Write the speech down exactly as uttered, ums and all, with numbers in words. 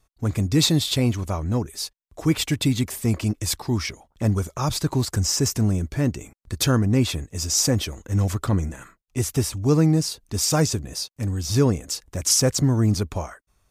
When conditions change without notice, quick strategic thinking is crucial. And with obstacles consistently impending, determination is essential in overcoming them. It's this willingness, decisiveness, and resilience that sets Marines apart.